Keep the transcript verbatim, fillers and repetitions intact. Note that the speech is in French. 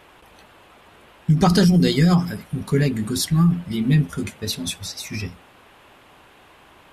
Nous partageons d'ailleurs, avec mon collègue Gosselin, les mêmes préoccupations sur ces sujets.